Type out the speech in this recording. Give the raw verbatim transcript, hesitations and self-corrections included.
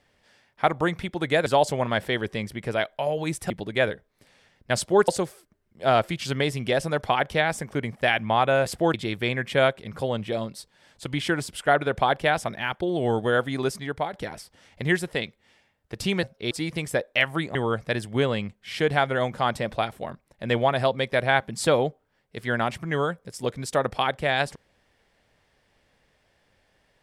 How to bring people together is also one of my favorite things because I always tell people together. Now, sports also uh, features amazing guests on their podcast, including Thad Matta, Sport, Jay Vaynerchuk, and Cullen Jones. So be sure to subscribe to their podcast on Apple or wherever you listen to your podcasts. And here's the thing. The team at A C thinks that every entrepreneur that is willing should have their own content platform, and they want to help make that happen. So if you're an entrepreneur that's looking to start a podcast,